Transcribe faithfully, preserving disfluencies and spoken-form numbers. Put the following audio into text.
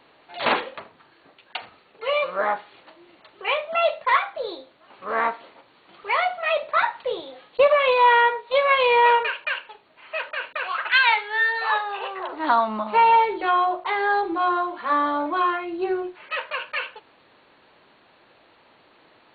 Where's, Ruff. Where's my puppy? Ruff. Where's my puppy? Here I am. Here I am. Elmo. Hello, Elmo. How are you?